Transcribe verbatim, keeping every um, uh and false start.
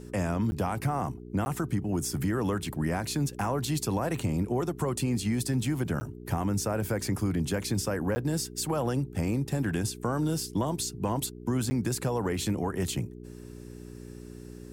m dot com. Not for people with severe allergic reactions, allergies to lidocaine, or the proteins used in Juvederm. Common side effects include injection site redness, swelling, pain, tenderness, firmness, lumps, bumps, bruising, discoloration, or itching.